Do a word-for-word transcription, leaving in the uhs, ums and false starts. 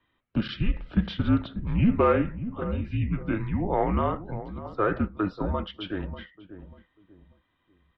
The sheet fidgeted nearby, uneasy with their new owner and excited by so much change.